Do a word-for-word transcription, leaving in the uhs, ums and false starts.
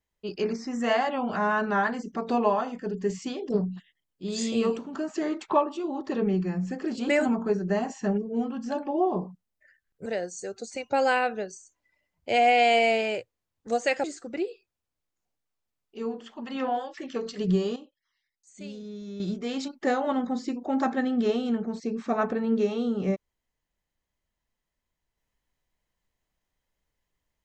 e eles fizeram a análise patológica do tecido e eu tô Sim. com câncer de colo de útero, amiga. Você acredita Meu numa coisa dessa? O mundo desabou. Deus, eu tô sem palavras. É, Você acabou de descobrir? Eu descobri ontem que eu te liguei Sim. e, e desde então eu não consigo contar pra ninguém, não consigo falar pra ninguém.